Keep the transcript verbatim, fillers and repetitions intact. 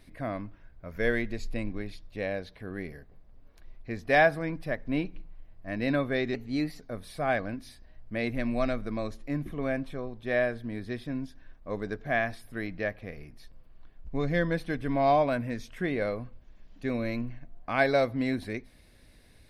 become a very distinguished jazz career. His dazzling technique and innovative use of silence made him one of the most influential jazz musicians over the past three decades. We'll hear Mister Jamal and his trio doing I Love Music